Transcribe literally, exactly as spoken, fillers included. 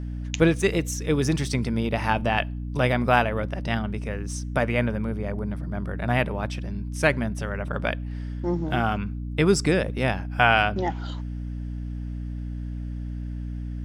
But it's it's it was interesting to me to have that. Like, I'm glad I wrote that down, because by the end of the movie, I wouldn't have remembered, and I had to watch it in segments or whatever. But mm-hmm. um, it was good, yeah. Uh, yeah.